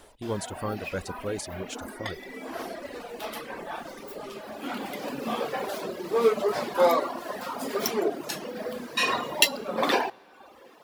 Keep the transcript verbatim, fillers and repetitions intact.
He wants to find a better place in which to fight.